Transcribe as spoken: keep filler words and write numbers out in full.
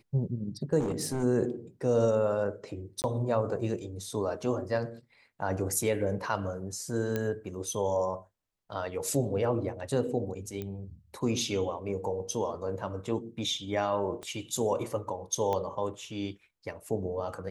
嗯嗯，这个也是一个挺重要的一个因素了，就很像啊、有些人他们是比如说啊、有父母要养啊，就是父母已经退休啊，没有工作啊，然后他们就必须要去做一份工作，然后去养父母啊，可能